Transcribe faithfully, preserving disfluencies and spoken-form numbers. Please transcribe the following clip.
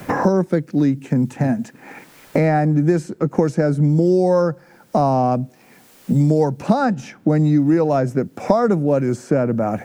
perfectly content. And this, of course, has more, uh, more punch when you realize that part of what is said about